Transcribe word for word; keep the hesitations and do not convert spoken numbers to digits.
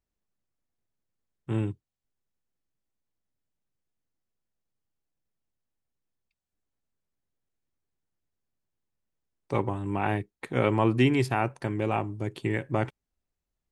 امم. طبعا معاك. آه، مالديني ساعات كان بيلعب باك باك